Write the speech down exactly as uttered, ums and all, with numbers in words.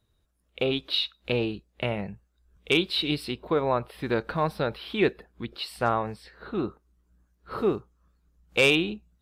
H A N. H is equivalent to the consonant hyut, which sounds h. H. A